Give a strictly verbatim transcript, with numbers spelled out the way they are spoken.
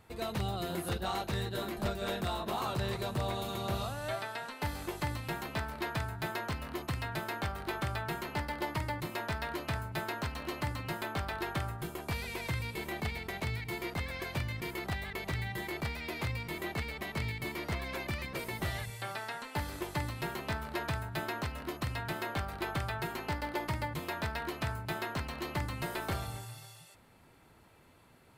Gama sadade dam thagana bale gama.